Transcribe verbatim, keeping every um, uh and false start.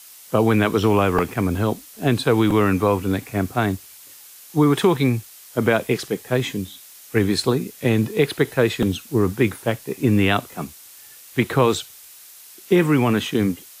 But when that was all over, I'd come and help. And so we were involved in that campaign. We were talking about expectations previously, and expectations were a big factor in the outcome because everyone assumed